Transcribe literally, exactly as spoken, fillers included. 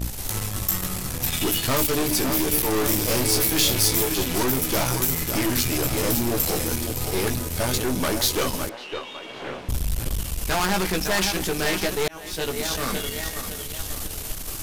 With confidence in the authority and sufficiency of the Word of God, here's the Emmanuel Pulpit and Pastor Mike Stone. Now I have a confession to make at the outset of the sermon.